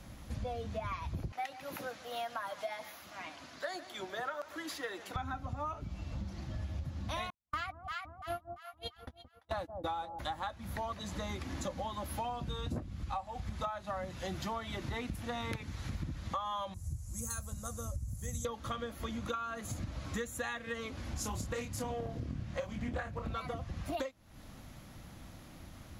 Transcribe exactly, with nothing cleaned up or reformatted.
Say, Dad, thank you for being my best friend. Thank you, man. I appreciate it. Can I have a hug? Yes, guys, a happy Father's Day to all the fathers. I hope you guys are enjoying your day today. Um, we have another video coming for you guys this Saturday, so stay tuned. And we be back with another big